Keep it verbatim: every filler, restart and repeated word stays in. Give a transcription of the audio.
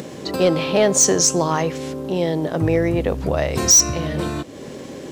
enhances life in a myriad of ways. And